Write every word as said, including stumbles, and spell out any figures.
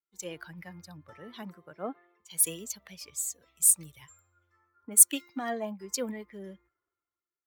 주제의 건강 정보를 한국어로 자세히 접하실 수 있습니다. 네, Speak My Language 오늘 그